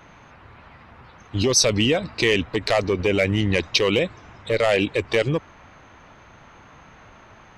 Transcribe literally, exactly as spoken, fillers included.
Yo sabía que el pecado de la Niña Chole era el eterno